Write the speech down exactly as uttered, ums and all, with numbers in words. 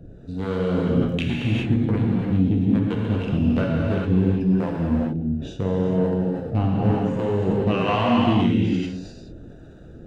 The key people in the person that the huge problem. So, and also around these